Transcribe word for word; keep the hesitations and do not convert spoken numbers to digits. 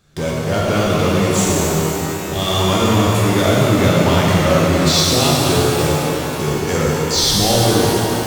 Got down to W four. Um, I don't know if we got, I think we got a mic card. We stopped at, at a smaller